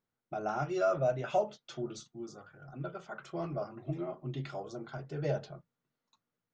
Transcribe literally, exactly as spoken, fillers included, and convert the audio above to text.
Malaria war die Haupttodesursache, andere Faktoren waren Hunger und die Grausamkeit der Wärter.